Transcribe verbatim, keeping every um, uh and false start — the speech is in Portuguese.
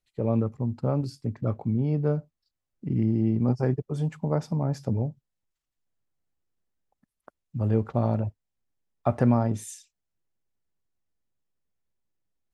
O que ela anda aprontando, você tem que dar comida. E... Mas aí depois a gente conversa mais, tá bom? Valeu, Clara. Até mais.